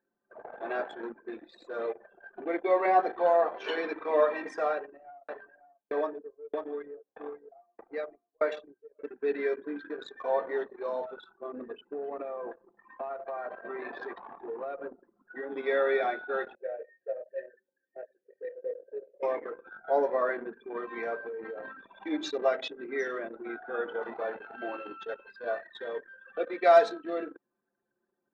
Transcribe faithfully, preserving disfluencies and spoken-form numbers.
an absolute beast. So I'm going to go around the car, show you the car inside and out, go under the hood for you. If you have any questions after the video, please give us a call here at the office. Phone number is four one zero, five five three, six two one one. If you're in the area, I encourage you guys to stop in. All of our inventory, we have a uh, huge selection here, and we encourage everybody to come on and check us out. So, hope you guys enjoyed it.